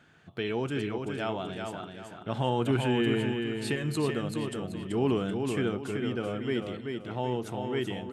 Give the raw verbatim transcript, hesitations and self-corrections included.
北欧这几个国家玩了一下，然后就是先坐的那种游轮去了隔壁的瑞典，然后从瑞典